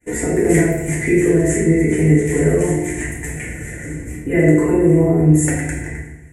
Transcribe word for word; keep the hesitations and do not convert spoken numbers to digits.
Something about these people that's significant as well. Yeah, the Queen of Wands.